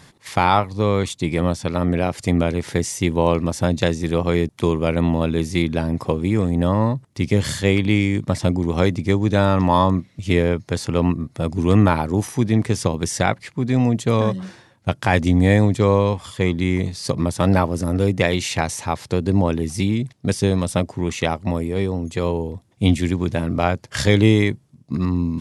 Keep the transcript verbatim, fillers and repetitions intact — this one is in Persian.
فرق داشت دیگه. مثلا میرفتیم برای فستیوال مثلا جزیره های دوربر مالزی، لنکاوی و اینا دیگه، خیلی مثلا گروه های دیگه بودن، ما هم یه به اصطلاح گروه معروف بودیم که صاحب سبک بودیم اونجا و قدیمی های اونجا خیلی مثلا نوازنده های دهه شصت هفتاد مالزی مثل مثلا کوروش یغمایی های اونجا و اینجوری بودن. بعد خیلی